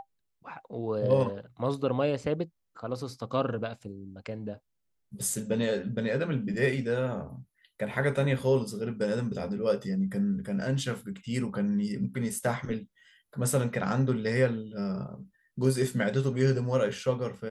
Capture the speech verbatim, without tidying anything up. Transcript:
وح- اه. ومصدر ميه ثابت خلاص استقر بقى في المكان ده. بس البني البني ادم البدائي ده كان حاجة تانية خالص غير البني ادم بتاع دلوقتي، يعني كان كان انشف بكتير، وكان ي- ممكن يستحمل. مثلا كان عنده اللي هي ال- جزء في معدته بيهضم ورق الشجر،